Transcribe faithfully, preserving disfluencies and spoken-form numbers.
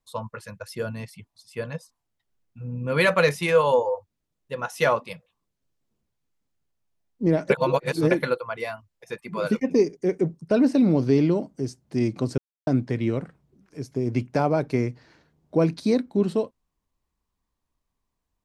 son presentaciones y exposiciones, me hubiera parecido demasiado tiempo. Mira, Como que eso es eh, que lo tomarían ese tipo de alumnos. fíjate, eh, eh, tal vez el modelo este, conceptual anterior este, dictaba que cualquier curso